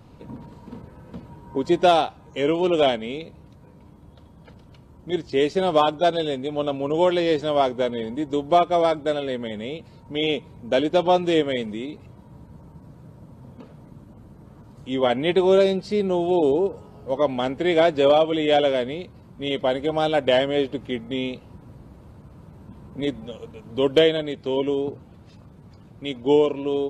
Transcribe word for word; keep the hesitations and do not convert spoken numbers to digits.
ఉచిత ఎరువులు కానీ మీరు చేసిన వాగ్దానాలు ఏంది? మొన్న మునుగోడులో చేసిన వాగ్దానం ఏంది? దుబ్బాక వాగ్దానాలు ఏమైనాయి? మీ దళిత బంధు ఏమైంది? ఇవన్నిటి గురించి నువ్వు ఒక మంత్రిగా జవాబులు ఇవ్వాలి గాని నీ పనికి మాలిన డ్యామేజ్డ్ కిడ్నీ, నీ దొడ్డైన నీ తోలు, నీ గోర్లు,